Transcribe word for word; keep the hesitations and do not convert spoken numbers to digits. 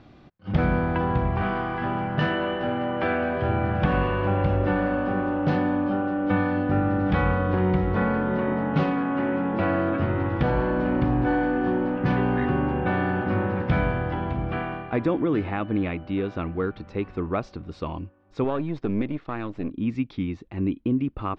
I don't really have any ideas on where to take the rest of the song, so I'll use the MIDI files in Easy Keys and the Indie Pop